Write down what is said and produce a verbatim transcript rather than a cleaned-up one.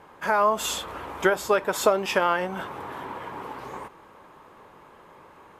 house, dressed like a sunshine.